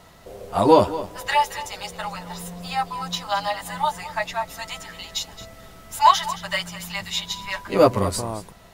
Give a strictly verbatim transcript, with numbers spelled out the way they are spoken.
Алло. Здравствуйте, мистер Уинтерс. Я получила анализы Розы и хочу обсудить их лично. Сможете подойти в следующий четверг? Не вопрос.